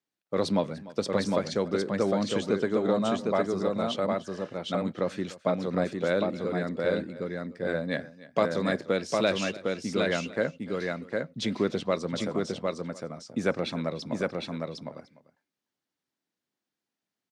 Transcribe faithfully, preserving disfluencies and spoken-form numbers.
rozmowy. Kto z Państwa chciałby dołączyć do tego grona, bardzo zapraszam. Bardzo zapraszam na mój profil w patronite kropka p l, Igoriankę, nie, patronite kropka p l slash Igoriankę, Igoriankę. Dziękuję też bardzo mecenasom. Dziękuję też bardzo mecenasom. I zapraszam na rozmowę. I zapraszam na rozmowę.